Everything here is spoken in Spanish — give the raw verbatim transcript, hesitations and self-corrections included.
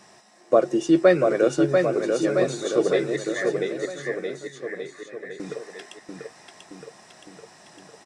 Participa en numerosas exposiciones sobre el sobre